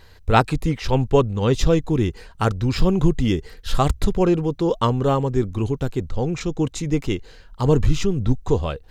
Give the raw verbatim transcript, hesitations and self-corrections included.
প্রাকৃতিক সম্পদ নয়ছয় করে আর দূষণ ঘটিয়ে স্বার্থপরের মতো আমরা আমাদের গ্রহটাকে ধ্বংস করছি দেখে আমার ভীষণ দুঃখ হয়।